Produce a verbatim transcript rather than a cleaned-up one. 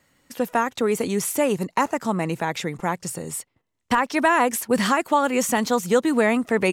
with factories that use safe and ethical manufacturing practices. Pack your bags with high-quality essentials you'll be wearing for vacation.